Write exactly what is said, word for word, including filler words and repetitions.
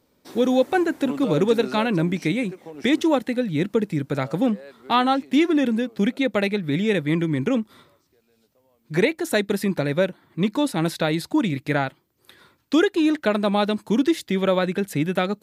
ஒரு ஒப்பந்தத்திற்கு வருவதற்கான நம்பிக்கையை பேச்சுவார்த்தைகள் ஏற்படுத்தி இருப்பதாகவும், ஆனால் தீவிலிருந்து துருக்கிய படைகள் வெளியேற வேண்டும் என்றும் கிரேக்க சைப்ரஸின் தலைவர் நிக்கோஸ் அனஸ்டாயிஸ் கூறியிருக்கிறார். துருக்கியில் கடந்த மாதம் குர்திஷ் தீவிரவாதிகள் செய்ததாக